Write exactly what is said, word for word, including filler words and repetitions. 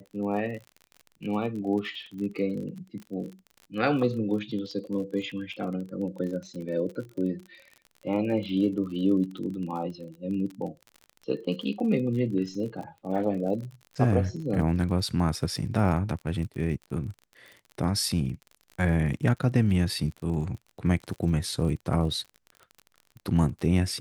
Não é, não é gosto de quem, tipo, não é o mesmo gosto de você comer um peixe em um restaurante, alguma coisa assim, velho. É outra coisa. Tem a energia do rio e tudo mais, velho. É muito bom. Você tem que ir comigo um dia desses, hein, cara? Falar a verdade, tá É, é precisando. um negócio massa, assim, dá, dá pra gente ver e tudo. Então, assim, é, e a academia, assim, tu, como é que tu começou e tal? Tu mantém, assim,